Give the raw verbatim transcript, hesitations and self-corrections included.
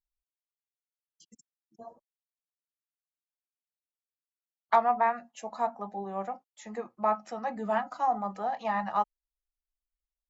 Ama ben çok haklı buluyorum. Çünkü baktığında güven kalmadı. Yani